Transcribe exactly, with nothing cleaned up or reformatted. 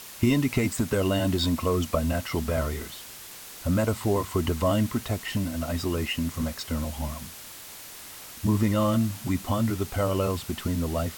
He indicates that their land is enclosed by natural barriers, a metaphor for divine protection and isolation from external harm. Moving on, we ponder the parallels between the life